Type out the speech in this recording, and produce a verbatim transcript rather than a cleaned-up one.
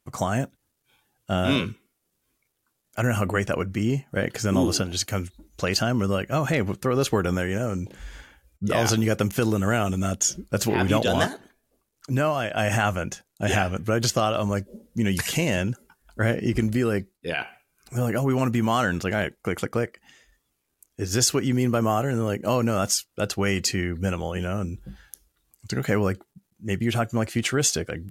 a client. Um, mm. I don't know how great that would be, right? Because then all Ooh. of a sudden it just comes playtime. We're like, oh, hey, we'll throw this word in there, you know, and yeah. all of a sudden you got them fiddling around, and that's that's what Have we don't you done want. That? No, I, I haven't. I yeah. haven't. But I just thought, I'm like, you know, you can, right? You can be like, yeah. They're like, oh, we want to be modern. It's like, all right, click, click, click. Is this what you mean by modern? And they're like, oh no, that's that's way too minimal, you know. And it's like, okay, well, like maybe you're talking like futuristic, like